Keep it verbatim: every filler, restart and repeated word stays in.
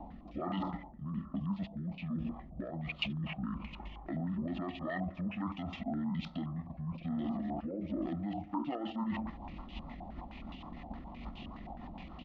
War nicht zu schlecht. Also ich muss sagen, es war nicht zu schlecht, das ist dann wirklich nicht, also es ist besser als wenn ich